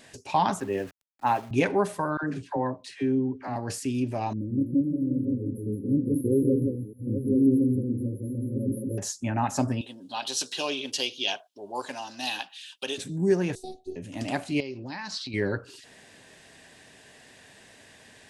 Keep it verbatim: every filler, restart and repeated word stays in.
is positive, uh, get referred for to uh, receive um, it's you know not something you can not just a pill you can take yet. We're working on that, but it's really effective. And F D A last year